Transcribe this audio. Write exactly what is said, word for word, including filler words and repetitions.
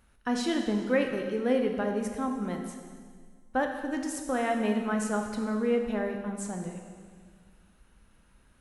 I should have been greatly elated by these compliments, but for the display I made of myself to Maria Perry on Sunday.